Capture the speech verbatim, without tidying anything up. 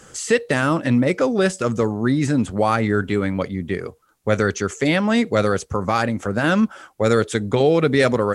sit down and make a list of the reasons why you're doing what you do, whether it's your family, whether it's providing for them, whether it's a goal to be able to